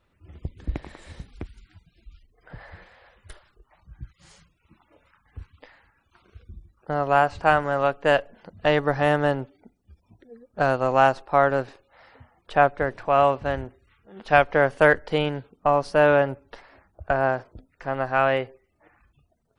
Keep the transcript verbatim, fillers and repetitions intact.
Uh, last time we looked at Abraham and uh, the last part of chapter twelve and chapter thirteen also, and uh, kind of how he